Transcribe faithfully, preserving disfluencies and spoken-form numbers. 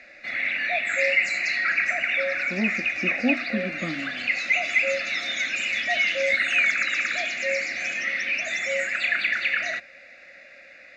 Слушай, психушка ебаная.